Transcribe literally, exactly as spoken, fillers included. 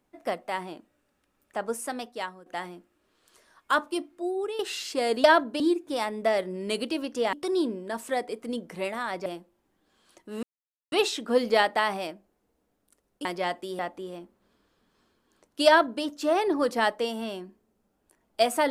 करता है, तब उस समय क्या होता है, आपके पूरे शरीर के अंदर नेगेटिविटी, इतनी नफरत, इतनी घृणा आ जाए, विष घुल जाता है, आ जाती जाती है कि आप बेचैन हो जाते हैं। ऐसा